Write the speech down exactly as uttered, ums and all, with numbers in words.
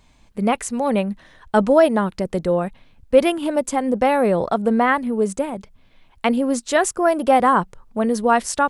The next morning, a boy knocked at the door, bidding him attend the burial of the man who was dead, and he was just going to get up when his wife stopped